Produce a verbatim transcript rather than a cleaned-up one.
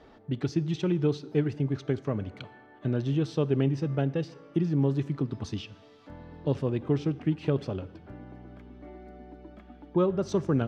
because it usually does everything we expect from a decal, and as you just saw the main disadvantage, it is the most difficult to position, although the cursor trick helps a lot. Well, that's all for now.